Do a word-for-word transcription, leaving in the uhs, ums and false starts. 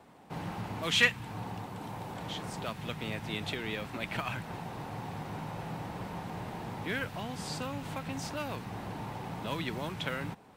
Oh shit! I should stop looking at the interior of my car. You're all so fucking slow. No, you won't turn.